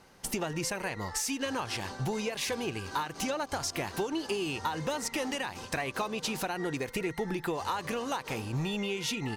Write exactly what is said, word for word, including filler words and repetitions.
Festival di Sanremo, Sina Noja, Bujar Shamili, Artiola Tosca, Pony e Alban Skanderai. Tra i comici faranno divertire il pubblico Agron Lakay, Nini e Gini,